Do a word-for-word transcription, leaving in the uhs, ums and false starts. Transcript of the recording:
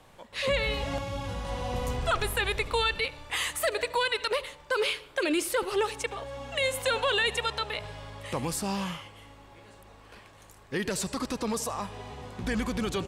तमे सेमिति कोनी सेमिति कोनी तमे तमे तमे निश्चय भलो होई जिवो निश्चय भलो होई जिवो तमे तमसा एटा सत कथा तमसा दिन को दिन